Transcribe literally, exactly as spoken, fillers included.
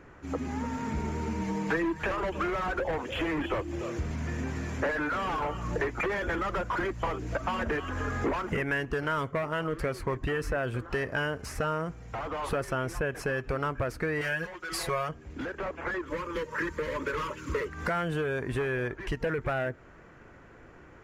the eternal blood of Jesus. And now, again, another creep was added. Et maintenant, encore un autre estropié s'est ajouté, un cent soixante-sept. C'est étonnant parce que hier soir, quand je, je quittais le parc,